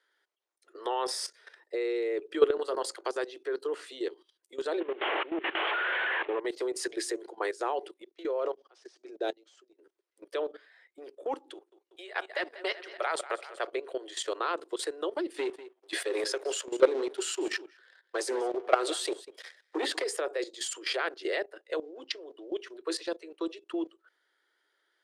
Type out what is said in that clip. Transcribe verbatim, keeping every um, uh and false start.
nós, eh, pioramos a nossa capacidade de hipertrofia. E os alimentos sujos, normalmente têm um índice glicêmico mais alto e pioram a sensibilidade à insulina. Então, em curto e até médio prazo, para quem está bem condicionado, você não vai ver diferença consumindo alimento sujo, mas em longo prazo sim. Por isso que a estratégia de sujar a dieta é o último do último, depois você já tentou de tudo.